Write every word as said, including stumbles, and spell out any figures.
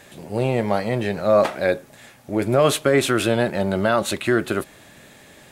leaning my engine up at with no spacers in it and the mount secured to the